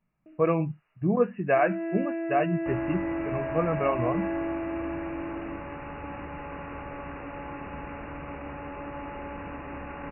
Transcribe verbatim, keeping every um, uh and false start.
Foram duas cidades, uma cidade em específico, eu não vou lembrar o nome.